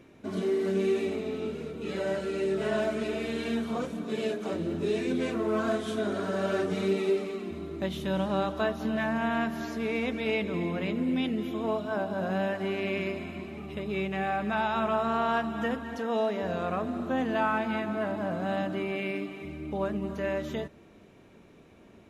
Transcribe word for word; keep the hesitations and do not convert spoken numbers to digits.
يا إلهي خذ بقلبي للرشاد أشرقت نفسي بنور من فؤادي حينما رددت يا رب العباد وانتشت